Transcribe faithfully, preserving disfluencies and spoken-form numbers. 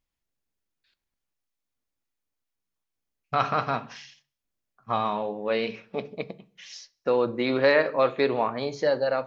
हाँ हाँ हाँ। हाँ वही। तो दीव है, और फिर वहीं से अगर आप